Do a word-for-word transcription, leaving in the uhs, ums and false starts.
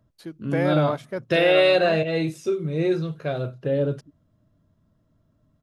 Tera, eu Não, acho que é Tera, Tera, né? é isso mesmo, cara. Tera.